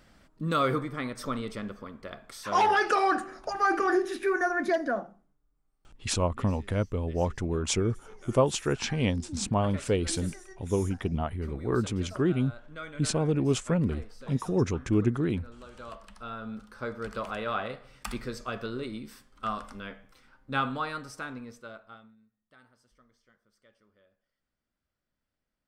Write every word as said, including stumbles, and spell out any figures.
No, he'll be paying a twenty agenda point deck. So... Oh my god! Oh my god, he just drew another agenda! He saw Colonel Catbell walk towards her with outstretched hands and smiling face, and although he could not hear the words of his greeting, he saw that it was friendly and cordial to a degree. Load up um, Cobra dot A I because I believe... Oh, no. Now, my understanding is that... Um,